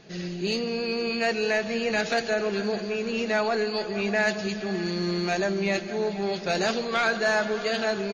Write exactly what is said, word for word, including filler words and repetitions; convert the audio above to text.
إن الذين فتنوا المؤمنين والمؤمنات ثم لم يتوبوا فلهم عذاب جهنم